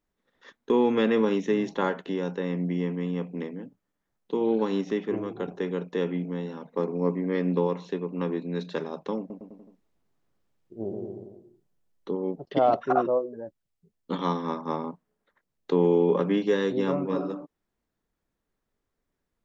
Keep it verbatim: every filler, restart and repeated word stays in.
तो मैंने वहीं से ही स्टार्ट किया था, एमबीए में ही अपने में। तो वहीं से फिर मैं करते करते अभी मैं यहाँ पर हूँ। अभी मैं इंदौर से अपना बिजनेस चलाता हूँ। हम्म। तो अच्छा, ठीक आप है। इंदौर में रहते हाँ हाँ हाँ। तो अभी क्या है हैं? कि हम इंदौर में मतलब